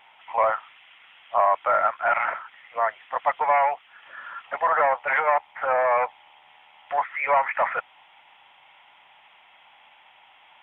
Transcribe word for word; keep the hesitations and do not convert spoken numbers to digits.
tohle P M R dívání zpropagoval. Nebudu dál zdržovat, posílám štafetu.